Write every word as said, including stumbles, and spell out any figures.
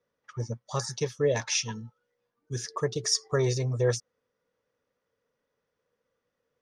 with a positive reaction, with critics praising their